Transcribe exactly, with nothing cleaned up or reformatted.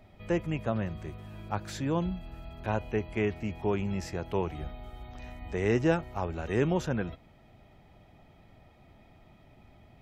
técnicamente acción catequético-iniciatoria. De ella hablaremos en el